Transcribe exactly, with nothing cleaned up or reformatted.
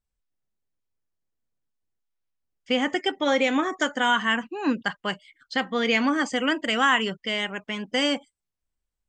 Fíjate que podríamos hasta trabajar juntas, pues. O sea, podríamos hacerlo entre varios, que de repente